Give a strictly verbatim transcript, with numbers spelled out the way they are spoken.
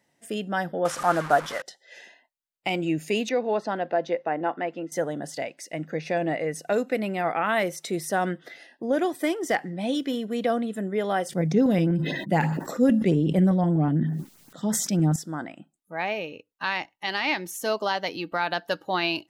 feed my horse on a budget. And you feed your horse on a budget by not making silly mistakes. And Krishona is opening our eyes to some little things that maybe we don't even realize we're doing that could be, in the long run, costing us money. Right. I and I am so glad that you brought up the point